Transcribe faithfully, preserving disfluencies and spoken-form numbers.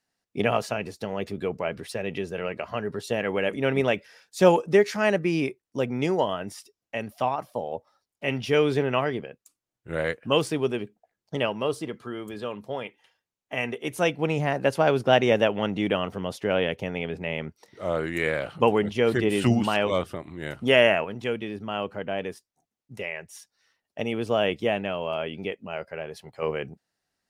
You know how scientists don't like to go by percentages that are like one hundred percent or whatever. You know what I mean? Like, so they're trying to be like nuanced and thoughtful, and Joe's in an argument. Right. Mostly with the, you know, mostly to prove his own point. And it's like when he had, that's why I was glad he had that one dude on from Australia. I can't think of his name. Oh, uh, yeah. But when Joe did his myo- something, yeah. yeah, yeah, when Joe did his myocarditis dance, and he was like, yeah, no, uh, you can get myocarditis from COVID.